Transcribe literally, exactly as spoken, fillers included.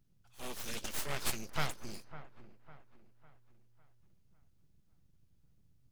of the fracking pattern.